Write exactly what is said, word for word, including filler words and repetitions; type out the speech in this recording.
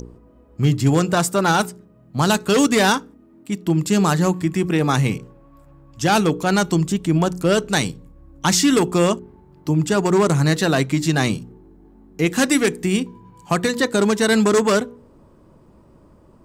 मी जिवंत असतानाच मला कळू द्या की तुमचे माझ्यावर किती प्रेम आहे. ज्या लोकांना तुमची किंमत कळत नाही अशी लोक तुमच्याबरोबर राहण्याच्या लायकीची नाही. एखादी व्यक्ती हॉटेलच्या कर्मचाऱ्यांबरोबर